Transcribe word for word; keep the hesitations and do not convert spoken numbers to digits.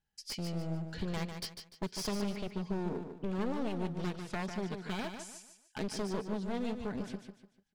to connect with so many people who normally would like fall through the cracks. And so what was really important for